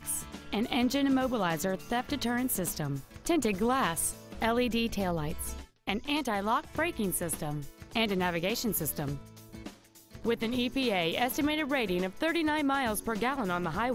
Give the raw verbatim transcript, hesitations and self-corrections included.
brakes, an engine immobilizer theft deterrent system, tinted glass, L E D taillights, an anti-lock braking system, and a navigation system. With an E P A estimated rating of thirty-nine miles per gallon on the highway,